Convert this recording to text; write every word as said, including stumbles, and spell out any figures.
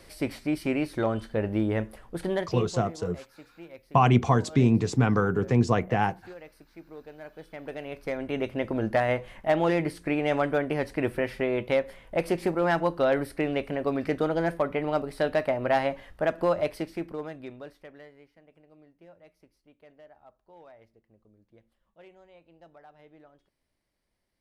sixty series launch कर दी है, उसके अंदर close-ups of body parts being dismembered or things like that. Pro के अंदर आपको Snapdragon eight seventy देखने को मिलता है, एमोलेड स्क्रीन है, one twenty हर्ट्ज की रिफ्रेश रेट है। एक्स सिक्सटी Pro में आपको कर्व स्क्रीन देखने को मिलती है, दोनों के अंदर forty-eight मेगापिक्सल का कैमरा है, पर आपको एक्स सिक्सटी Pro में गिम्बल स्टेबलाइजेशन देखने को मिलती है और एक्स सिक्सटी के अंदर आपको ओ आई एस देखने को मिलती है। और इन्होंने एक इनका बड़ा भाई भी लॉन्च